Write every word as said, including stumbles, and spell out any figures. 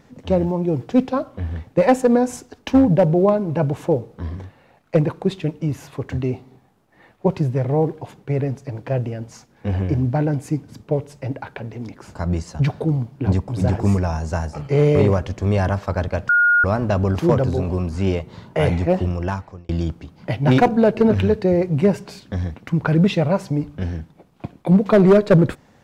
Kiari Mwangi on Twitter. Mm-hmm. The S M S two one one four four. Mm-hmm. And the question is for today, what is the role of parents and guardians mm-hmm. in balancing sports and academics? Kabisa. Jukumu la wazazi. Jukumu la wazazi. Eh. Kwa hiyo watutumia arafa katika one double four tuzungumzie eh, jukumu lako ni lipi. Eh, na kabla tena tulete guest mm-hmm. tumkaribishe rasmi, mm-hmm. kumbuka liacha